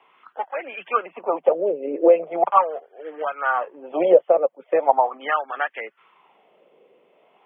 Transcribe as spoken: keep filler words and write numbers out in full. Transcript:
Kwa kweli ikiwa ni siku ya uchaguzi, wengi wao wanazuia sana kusema maoni yao, manake